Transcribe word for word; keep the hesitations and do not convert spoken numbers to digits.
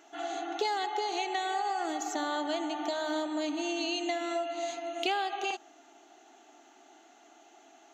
क्या कहना सावन का महीना, क्या कह